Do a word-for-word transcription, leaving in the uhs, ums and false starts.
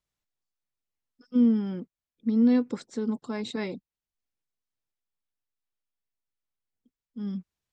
うん。みんなやっぱ普通の会社員。うん。